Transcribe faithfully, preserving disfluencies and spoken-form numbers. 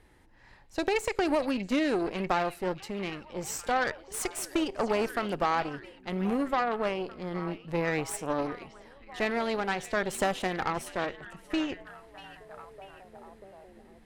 So basically what we do in biofield tuning is start six feet away from the body and move our way in very slowly. Generally when I start a session, I'll start at the feet,